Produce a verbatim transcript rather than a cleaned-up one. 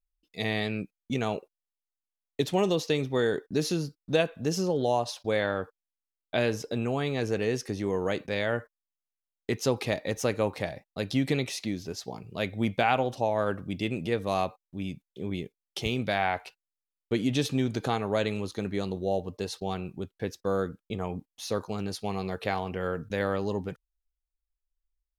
And, you know, it's one of those things where this is that this is a loss where, as annoying as it is, because you were right there, it's okay. It's like, okay, like you can excuse this one. Like, we battled hard. We didn't give up. We, we came back, but you just knew the kind of writing was going to be on the wall with this one, with Pittsburgh, you know, circling this one on their calendar. They're a little bit